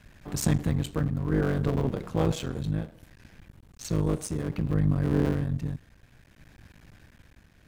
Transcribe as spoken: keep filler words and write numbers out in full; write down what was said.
The same thing as bringing the rear end a little bit closer, isn't it? So let's see, I can bring my rear end in.